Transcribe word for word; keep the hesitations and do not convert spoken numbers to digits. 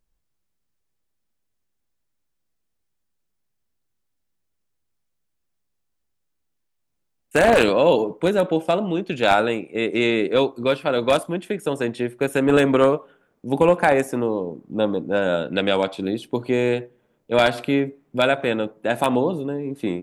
Sério? Oh, pois é, o povo fala muito de Alien. E, e eu gosto de falar, eu gosto muito de ficção científica. Você me lembrou. Vou colocar esse no, na, na, na minha watchlist, porque eu acho que vale a pena. É famoso, né? Enfim.